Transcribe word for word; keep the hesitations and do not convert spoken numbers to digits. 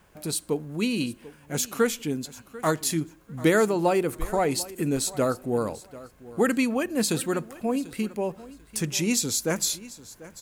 but we, as Christians, are to bear the light of Christ in this dark world. We're to be witnesses. We're to point people to Jesus. That's